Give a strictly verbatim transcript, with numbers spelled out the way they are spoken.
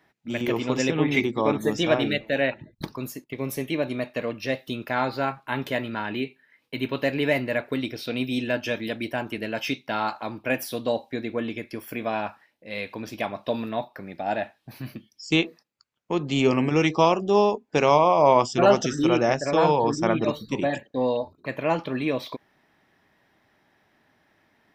Il mercatino delle pulci che consentiva di mettere cons- che consentiva di mettere oggetti in casa, anche animali, e di poterli vendere a quelli che sono i villager, gli abitanti della città, a un prezzo doppio di quelli che ti offriva, eh, come si chiama? Tom Nook, mi pare. Sì, oddio, non me lo ricordo, però se Tra lo l'altro facessero lì, tra l'altro adesso lì sarebbero ho tutti ricchi. scoperto, che tra l'altro lì ho scoperto